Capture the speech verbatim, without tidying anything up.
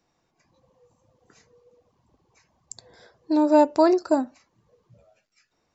новая полька